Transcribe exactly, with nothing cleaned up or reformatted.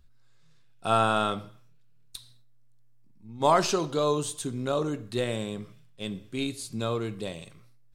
Um, Marshall goes to Notre Dame and beats Notre Dame.